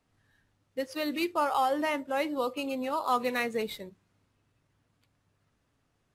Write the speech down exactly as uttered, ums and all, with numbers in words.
This will be for all the employees working in your organization.